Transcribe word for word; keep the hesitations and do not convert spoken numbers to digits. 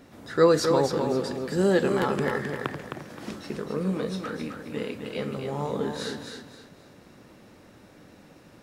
It's really small, but it moves a good amount here. See, the room is pretty big, and the wall is